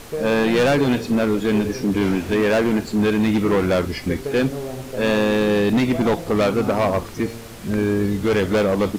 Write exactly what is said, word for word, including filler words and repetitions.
E, yerel yönetimler üzerine düşündüğümüzde yerel yönetimleri ne gibi roller düşmekte, e, ne gibi noktalarda daha aktif e, görevler alabilir?